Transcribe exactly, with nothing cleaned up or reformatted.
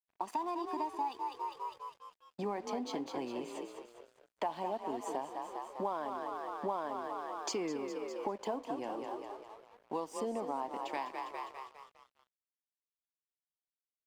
お下がりください。Your attention, please. The Hayabusa one one two for Tokyo will soon arrive at track.